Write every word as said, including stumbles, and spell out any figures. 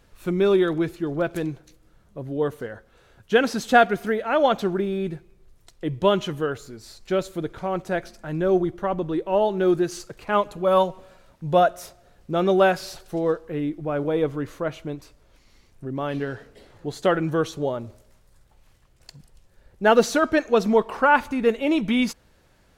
familiar with your weapon of warfare. Genesis chapter three, I want to read a bunch of verses just for the context. I know we probably all know this account well, but nonetheless, for a by way of refreshment, reminder, we'll start in verse one. Now the serpent was more crafty than any beast